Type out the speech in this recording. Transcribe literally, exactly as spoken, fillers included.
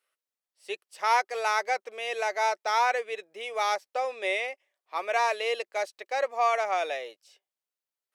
शिक्षाक लागतमे लगातार वृद्धि वास्तवमे हमरा लेल कष्टकर भऽ रहल अछि।